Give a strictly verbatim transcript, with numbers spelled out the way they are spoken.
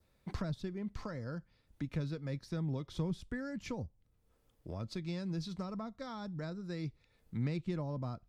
impressive in prayer because it makes them look so spiritual. Once again, this is not about God. Rather, they make it all about